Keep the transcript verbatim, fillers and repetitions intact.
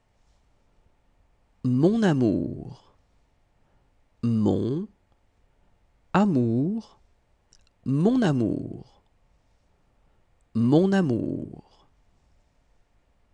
Mon amour, mon amour, mon amour, mon amour.